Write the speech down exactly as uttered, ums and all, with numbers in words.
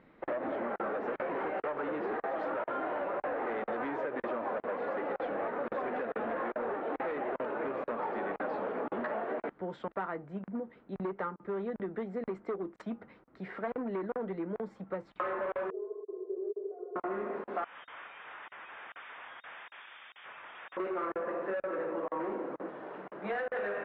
Pour son paradigme, il est impérieux de briser les stéréotypes qui freinent l'élan de l'émancipation. Dans le secteur de l'économie, bien